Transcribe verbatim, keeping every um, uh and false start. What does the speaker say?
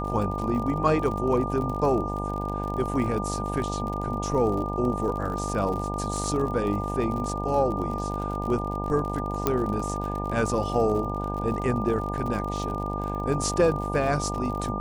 Consequently, we might avoid them both if we had sufficient control over ourselves to survey things always with perfect clearness as a whole and in their connection, and steadfastly to